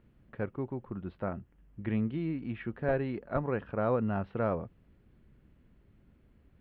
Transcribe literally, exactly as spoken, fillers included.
کەرکووک و کوردستان گرنگی ئیشوکاری ئەم ڕێکخراوە ناسراوە